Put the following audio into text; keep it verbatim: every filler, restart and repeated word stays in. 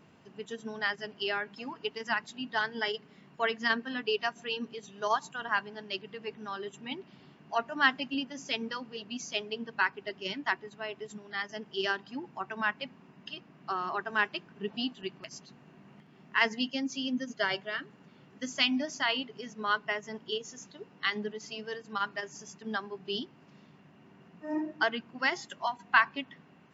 which is known as an A R Q. It is actually done like, for example, a data frame is lost or having a negative acknowledgement. Automatically the sender will be sending the packet again. That is why it is known as an A R Q, automatic, uh, automatic repeat request. As we can see in this diagram, the sender side is marked as an A system and the receiver is marked as system number B. A request of packet